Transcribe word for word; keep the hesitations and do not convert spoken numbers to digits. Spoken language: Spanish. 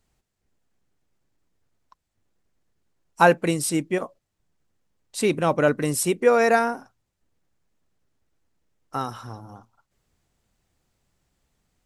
Al principio, sí, no, pero al principio era, ajá,